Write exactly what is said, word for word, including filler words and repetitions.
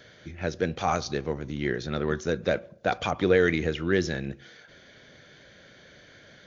has been positive over the years. In other words, that that that popularity has risen.